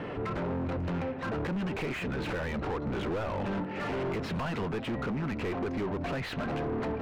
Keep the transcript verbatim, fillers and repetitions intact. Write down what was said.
Communication is very important as well. It's vital that you communicate with your replacement.